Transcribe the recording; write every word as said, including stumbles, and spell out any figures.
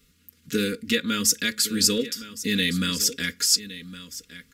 the getMouseX result in a MouseX